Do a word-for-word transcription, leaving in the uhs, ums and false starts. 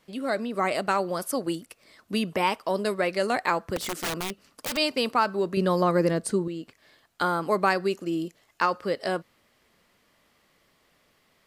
You heard me right, about once a week. We back on the regular output, you feel me? If anything, probably will be no longer than a two-week um, or bi-weekly output of